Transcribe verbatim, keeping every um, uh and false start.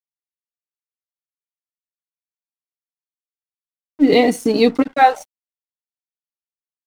É assim, eu por acaso